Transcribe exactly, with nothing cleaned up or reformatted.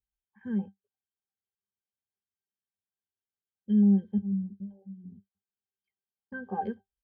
はい。うんうんうん。なんかよ